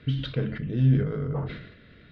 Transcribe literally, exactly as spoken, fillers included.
Juste calculer euh,